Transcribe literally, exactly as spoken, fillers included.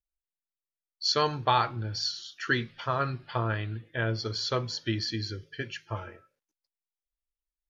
Some botanists treat pond pine as a subspecies of pitch pine.